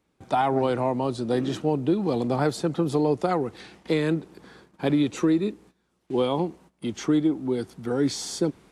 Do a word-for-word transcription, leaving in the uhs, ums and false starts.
thyroid hormones, and they just won't do well, and they'll have symptoms of low thyroid. And how do you treat it? Well, you treat it with very simple